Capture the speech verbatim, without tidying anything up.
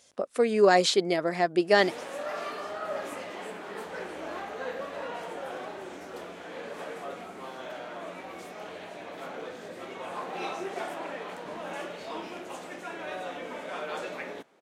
But for you, I should never have begun it.